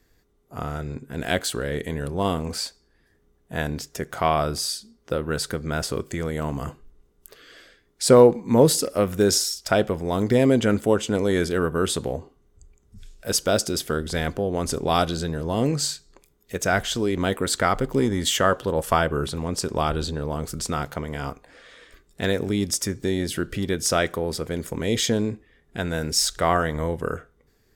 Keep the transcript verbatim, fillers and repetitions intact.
on an X-ray in your lungs and to cause the risk of mesothelioma. So most of this type of lung damage, unfortunately, is irreversible. Asbestos, for example, once it lodges in your lungs, it's actually microscopically these sharp little fibers, and once it lodges in your lungs, it's not coming out. And it leads to these repeated cycles of inflammation and then scarring over.